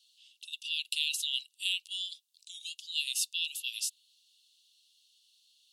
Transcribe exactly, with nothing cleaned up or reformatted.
to the podcast on Apple, Google Play, Spotify.